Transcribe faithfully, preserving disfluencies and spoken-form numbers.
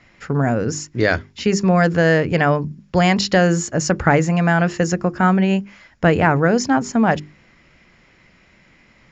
from Rose. Yeah. She's more the, you know, Blanche does a surprising amount of physical comedy. But yeah, Rose, not so much.